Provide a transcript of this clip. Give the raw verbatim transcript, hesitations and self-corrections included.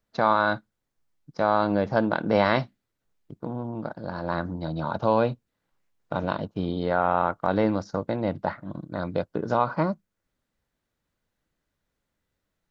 cho cho người thân bạn bè ấy, thì cũng gọi là làm nhỏ nhỏ thôi. Còn lại thì ờ, có lên một số cái nền tảng làm việc tự do khác.